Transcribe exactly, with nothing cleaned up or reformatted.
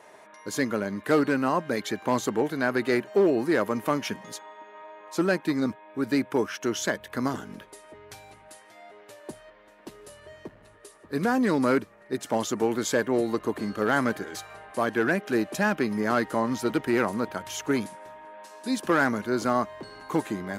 A single encoder knob makes it possible to navigate all the oven functions, selecting them with the push to set command. In manual mode, it's possible to set all the cooking parameters by directly tapping the icons that appear on the touch screen. These parameters are cooking method,